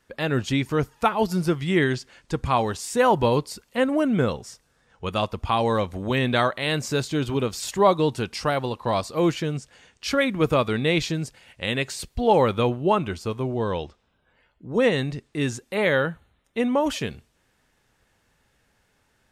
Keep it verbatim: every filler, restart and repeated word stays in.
energy for thousands of years to power sailboats and windmills. Without the power of wind, our ancestors would have struggled to travel across oceans, trade with other nations, and explore the wonders of the world. Wind is air in motion.